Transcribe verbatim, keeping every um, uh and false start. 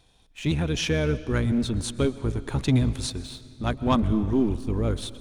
She had a share of brains and spoke with a cutting emphasis, like one who ruled the roast.